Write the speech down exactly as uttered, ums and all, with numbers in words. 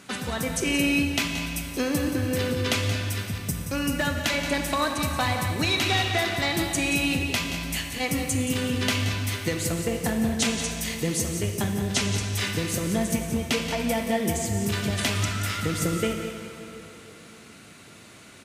Quality. Mm-hmm. The vet and forty-five, we've got them plenty, plenty. Them songs they are not just, them songs they are not just. Them songs as if me the higher the less me can. Them songs they